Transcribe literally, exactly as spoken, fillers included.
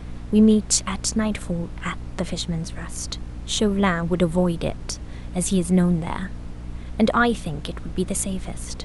We meet at nightfall at the Fisherman's Rest. Chauvelin would avoid it, as he is known there, and I think it would be the safest.